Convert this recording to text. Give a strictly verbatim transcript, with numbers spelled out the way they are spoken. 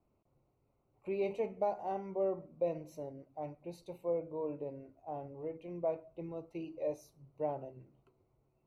Created by Amber Benson and Christopher Golden and written by Timothy S. Brannan.